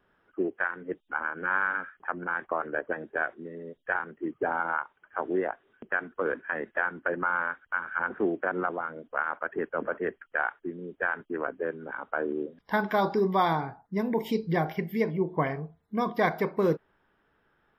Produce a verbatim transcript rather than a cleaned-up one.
สู่การเฮ็ดนานาทำนาก่อนแล้วจังจะมีการที่จะเข้าเวียกการเปิดให้การไปมาอาหารสู่กันระหว่างประเทศต่อประเทศจะมีการที่ว่าเดินหน้าไปท่านกล่าวตื่นว่ายังบ่คิดอยากเฮ็ดเวียกอยู่แขวงนอกจากจะเปิด